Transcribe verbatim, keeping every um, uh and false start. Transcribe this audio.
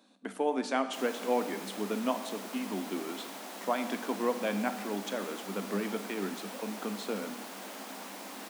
Before this outstretched audience were the knots of evildoers, trying to cover up their natural terrors with a brave appearance of unconcern.